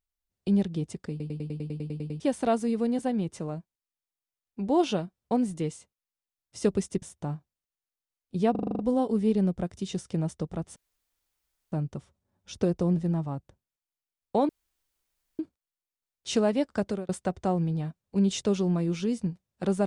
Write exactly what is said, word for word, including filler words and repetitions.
энергетикой. Я сразу его не заметила. Боже, он здесь. Все постепенно. Я была уверена практически на сто процентов, что это он виноват. Он — человек, который растоптал меня, уничтожил мою жизнь, разорвал